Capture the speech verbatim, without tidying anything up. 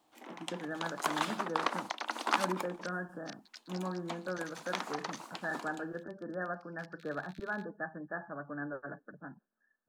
así que se llama Los Chamanes, y de hecho ahorita hay todo este un movimiento de doctores que dicen, o sea, cuando yo te quería vacunar, porque así van de casa en casa vacunando a las personas,